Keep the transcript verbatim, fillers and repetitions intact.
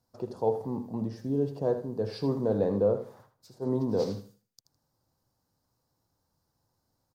getroffen, um die Schwierigkeiten der Schuldnerländer zu vermindern.